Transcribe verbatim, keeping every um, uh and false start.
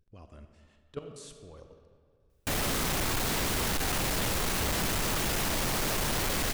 Well then, don't spoil it.